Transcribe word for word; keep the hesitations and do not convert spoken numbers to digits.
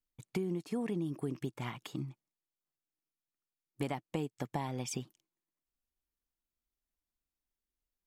tyynyt juuri niin kuin pitääkin. Vedä peitto päällesi.